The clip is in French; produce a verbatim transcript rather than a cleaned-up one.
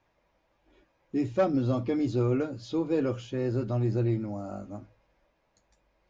Les femmes en camisole sauvaient leurs chaises dans les allées noires.